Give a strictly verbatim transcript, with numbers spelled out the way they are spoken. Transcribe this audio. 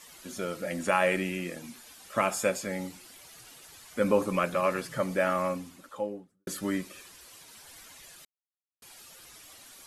of anxiety and processing. Then both of my daughters come down with cold this week.